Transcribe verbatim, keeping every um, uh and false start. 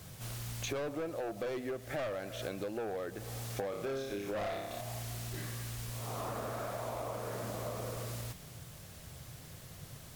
Children, obey your parents in the Lord, for this is right.